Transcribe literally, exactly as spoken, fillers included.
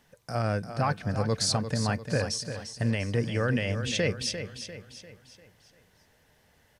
a document that looks something like this and named it Your Name Shapes.